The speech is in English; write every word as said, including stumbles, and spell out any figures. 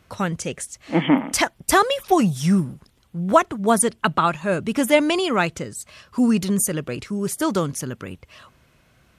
context. Mm-hmm. T- tell me for you, what was it about her? Because there are many writers who we didn't celebrate, who we still don't celebrate.